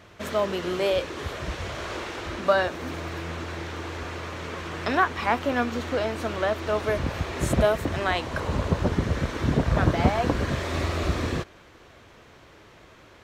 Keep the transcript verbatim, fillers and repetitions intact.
It's gonna be lit. But I'm not packing, I'm just putting some leftover stuff in like my bag.